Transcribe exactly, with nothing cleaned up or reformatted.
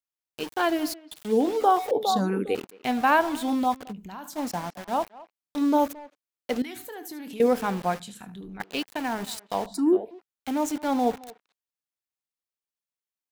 Ik ga dus zondag op solo date. En waarom zondag in plaats van zaterdag? Omdat het ligt er natuurlijk heel erg aan wat je gaat doen. Maar ik ga naar een stad toe. En als ik dan op